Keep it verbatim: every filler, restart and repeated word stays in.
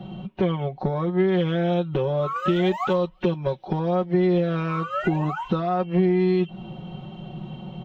तुमको भी है धोती तो तुमको भी है कुर्ता भी।